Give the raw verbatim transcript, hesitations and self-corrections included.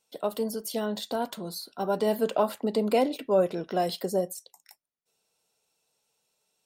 auf den sozialen Status, aber der wird oft mit dem Geldbeutel gleichgesetzt.